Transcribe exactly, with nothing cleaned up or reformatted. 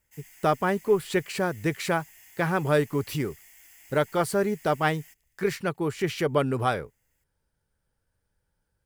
तपाईँको शिक्षा दीक्षा कहाँ भएको थियो र कसरी तपाईँ कृष्णको शिष्य बन्नुभयो?